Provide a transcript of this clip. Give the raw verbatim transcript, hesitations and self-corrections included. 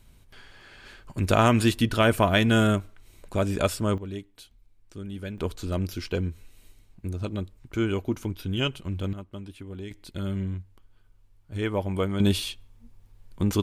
Und da haben sich die drei Vereine quasi das erste Mal überlegt, so ein Event auch zusammenzustemmen. Und das hat natürlich auch gut funktioniert. Und dann hat man sich überlegt, ähm, hey, warum wollen wir nicht unsere